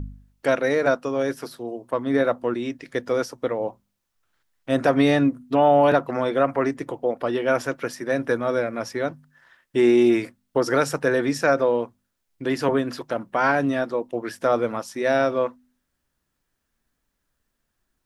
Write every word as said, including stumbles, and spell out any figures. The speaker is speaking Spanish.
carrera, todo eso, su familia era política y todo eso, pero él también no era como el gran político como para llegar a ser presidente, ¿no? De la nación. Y pues gracias a Televisa lo, le hizo bien su campaña, lo publicitaba demasiado.